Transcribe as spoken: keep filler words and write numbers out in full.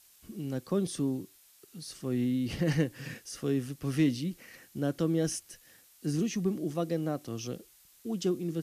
na końcu swojej, swojej wypowiedzi. Natomiast zwróciłbym uwagę na to, że udział inwestorów